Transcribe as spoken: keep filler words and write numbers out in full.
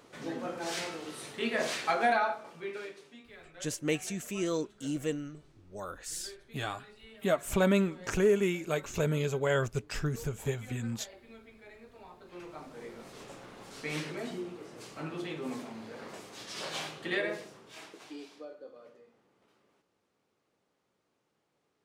ठीक है, अगर आप Windows X P के अंदर just makes you feel even worse. Yeah. Yeah, Fleming, clearly, like, Fleming is aware of the truth of Vivian's. Clear?